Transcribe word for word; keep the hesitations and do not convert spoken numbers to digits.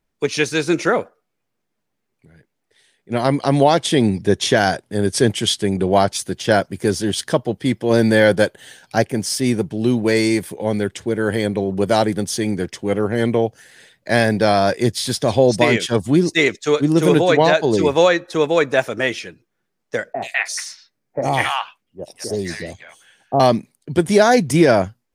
which just isn't true. Right. You know, I'm I'm watching the chat, and it's interesting to watch the chat because there's a couple people in there that I can see the blue wave on their Twitter handle without even seeing their Twitter handle. And uh, it's just a whole Steve, bunch of we. Steve, to, we live to in avoid a duopoly. to avoid to avoid defamation, they're X. X. Ah, yes, there you go. Um, but the idea